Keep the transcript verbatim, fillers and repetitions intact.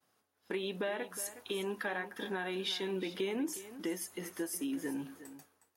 Friedberg's in-character narration begins: "This is the season".